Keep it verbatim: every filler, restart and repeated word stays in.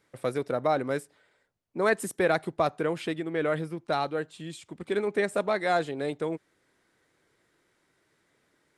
fazer o trabalho, mas não é de se esperar que o patrão chegue no melhor resultado artístico, porque ele não tem essa bagagem, né? Então,